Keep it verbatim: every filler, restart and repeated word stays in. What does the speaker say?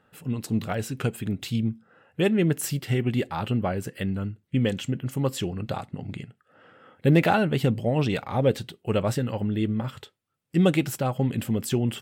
von unserem dreißigköpfigen Team werden wir mit C-Table die Art und Weise ändern, wie Menschen mit Informationen und Daten umgehen. Denn egal in welcher Branche ihr arbeitet oder was ihr in eurem Leben macht, immer geht es darum, Informationen